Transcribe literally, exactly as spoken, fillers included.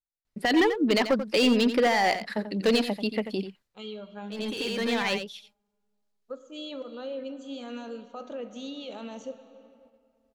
نسلم بناخد ايه يومين كده، خف... الدنيا خفيفة فيه. ايوه انتي فاهمك. ايه الدنيا معاكي؟ بصي والله يا بنتي، انا الفتره دي انا ست